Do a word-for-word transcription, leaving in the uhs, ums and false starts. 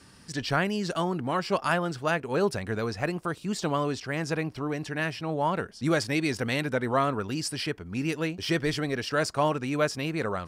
A Chinese-owned Marshall Islands-flagged oil tanker that was heading for Houston while it was transiting through international waters. The U S Navy has demanded that Iran release the ship immediately, the ship issuing a distress call to the U S Navy at around